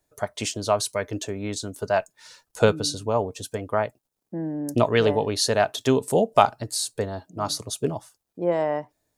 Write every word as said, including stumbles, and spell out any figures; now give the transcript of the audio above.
practitioners I've spoken to use them for that purpose mm. as well, which has been great. Mm, Not really yeah. what we set out to do it for, but it's been a nice little spin-off. Yeah,